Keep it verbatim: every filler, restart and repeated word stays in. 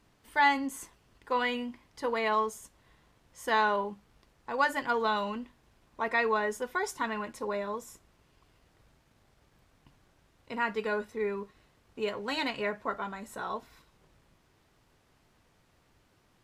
friends going to Wales, so I wasn't alone like I was the first time I went to Wales and had to go through the Atlanta airport by myself.